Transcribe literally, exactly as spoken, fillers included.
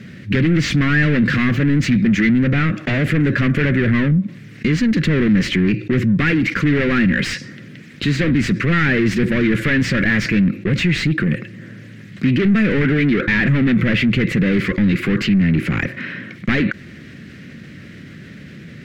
Getting the smile and confidence you've been dreaming about, all from the comfort of your home, isn't a total mystery with Bite Clear Aligners. Just don't be surprised if all your friends start asking, what's your secret? Begin by ordering your at-home impression kit today for only fourteen ninety-five. Bite